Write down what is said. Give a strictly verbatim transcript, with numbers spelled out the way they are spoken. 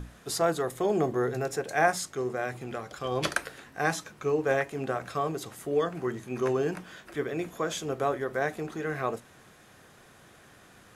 besides our phone number, and that's at ask go vacuum dot com. ask go vacuum dot com is a form where you can go in if you have any question about your vacuum cleaner, how to